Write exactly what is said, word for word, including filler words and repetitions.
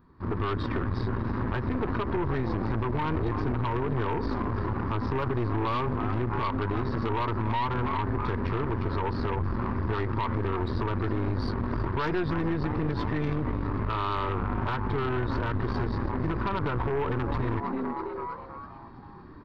The Bergsters. I think a couple of reasons. Number one, it's in Hollywood Hills. Uh, celebrities love new properties. There's a lot of modern architecture, which is also very popular with celebrities. Writers in the music industry, uh, actors, actresses, you know, kind of that whole entertainment